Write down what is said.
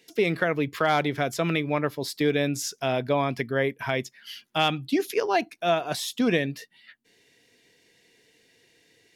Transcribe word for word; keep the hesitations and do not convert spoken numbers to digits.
be incredibly proud. You've had so many wonderful students uh, go on to great heights. Um, do you feel like uh, a student